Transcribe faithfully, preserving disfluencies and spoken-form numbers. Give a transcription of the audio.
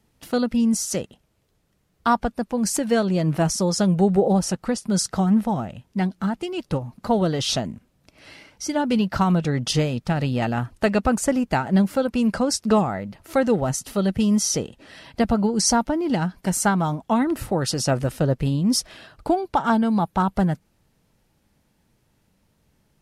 Philippine Sea. Apat na pong civilian vessels ang bubuo sa Christmas convoy ng Atin Ito Coalition. Sinabi ni Commodore J. Tariela, tagapagsalita ng Philippine Coast Guard for the West Philippine Sea, na pag-uusapan nila kasama ang Armed Forces of the Philippines kung paano mapapanatili